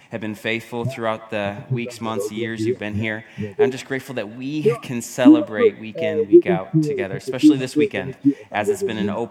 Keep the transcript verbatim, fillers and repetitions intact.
have been faithful throughout the weeks, months, years you've been here. I'm just grateful that we can celebrate week in, week out together, especially this weekend, as it's been an open